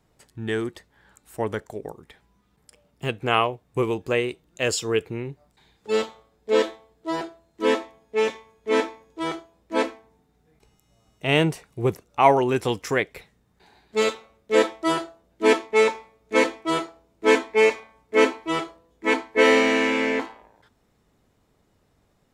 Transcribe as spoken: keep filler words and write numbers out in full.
note for the chord. And now we will play as written. And with our little trick.